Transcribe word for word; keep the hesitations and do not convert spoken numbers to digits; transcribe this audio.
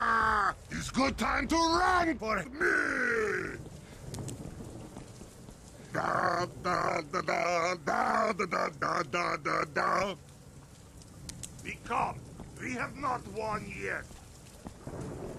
Ah, it's good time to run for me! Da da da da da da da da da da. Be calm. We have not won yet.